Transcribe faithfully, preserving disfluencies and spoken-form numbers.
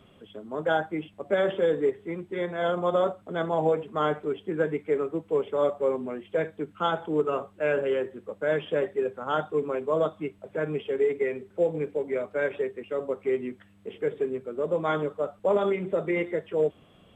és a magát is. A persejezés szintén elmaradt, hanem ahogy március tizedikén az utolsó alkalommal is tettük, hátulra elhelyezzük a persejt, illetve hátul majd valaki a szedmise végén fogni fogja a persejt, és abba kérjük, és köszönjük az adományokat, valamint a békecsók